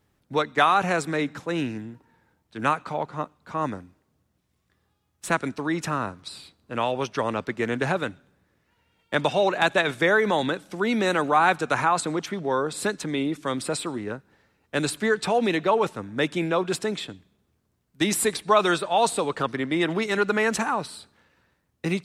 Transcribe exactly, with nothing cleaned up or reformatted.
What God has made clean, do not call com- common. This happened three times, and all was drawn up again into heaven. And behold, at that very moment, three men arrived at the house in which we were, sent to me from Caesarea, and the Spirit told me to go with them, making no distinction. These six brothers also accompanied me, and we entered the man's house. And he